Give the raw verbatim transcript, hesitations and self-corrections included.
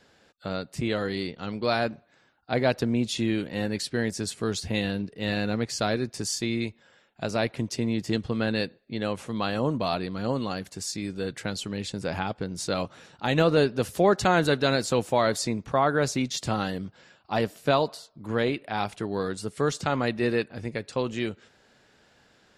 uh, T R E. I'm glad I got to meet you and experience this firsthand, and I'm excited to see, as I continue to implement it, you know, from my own body, my own life, to see the transformations that happen. So I know that the four times I've done it so far, I've seen progress each time. I felt great afterwards. The first time I did it, I think I told you,